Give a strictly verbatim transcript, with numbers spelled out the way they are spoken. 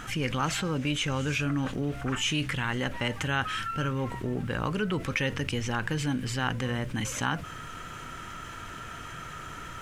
Fije glasova biće održano u kući Kralja Petra prvog u Beogradu. Početak je zakazan za devetnaest sati.